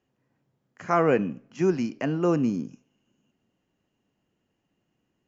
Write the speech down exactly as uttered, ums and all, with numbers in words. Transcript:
Karan Juli and Loney